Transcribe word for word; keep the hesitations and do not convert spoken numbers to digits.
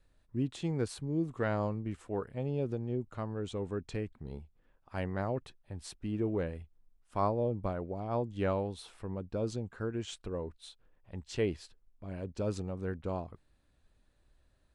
Reaching the smooth ground before any of the newcomers overtake me, I mount and speed away, followed by wild yells from a dozen Kurdish throats and chased by a dozen of their dogs.